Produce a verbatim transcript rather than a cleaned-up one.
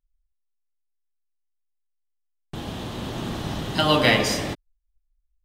Hello guys,